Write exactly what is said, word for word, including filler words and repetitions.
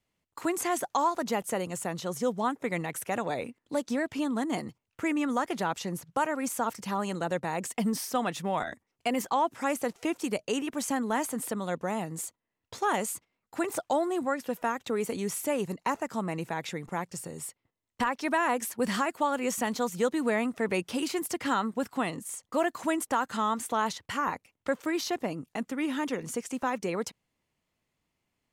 Quince has all the jet-setting essentials you'll want for your next getaway, like European linen, premium luggage options, buttery soft Italian leather bags, and so much more. And is all priced at fifty to eighty percent less than similar brands. Plus, Quince only works with factories that use safe and ethical manufacturing practices. Pack your bags with high-quality essentials you'll be wearing for vacations to come with Quince. Go to quince.com slash pack for free shipping and three sixty-five day return.